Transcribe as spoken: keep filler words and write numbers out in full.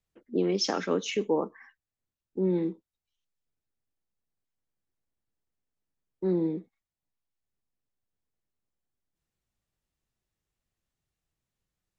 因为小时候去过。嗯嗯